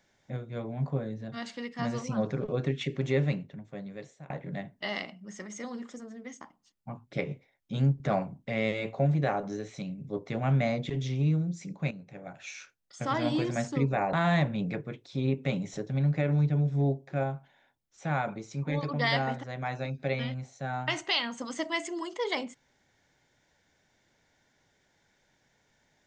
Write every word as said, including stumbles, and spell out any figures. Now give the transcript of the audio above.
Eu vi alguma coisa. Eu acho que ele Mas casou assim, lá. outro, outro tipo de evento, não foi aniversário, né? É, você vai ser o único fazendo aniversário. Ok. Então, é, convidados, assim, vou ter uma média de uns cinquenta, eu acho. Pra Só fazer uma coisa mais isso? privada. Ah, amiga, porque pensa, eu também não quero muita muvuca, sabe? O Cinquenta lugar é convidados, apertado, aí mais a né? imprensa. Mas pensa, você conhece muita gente.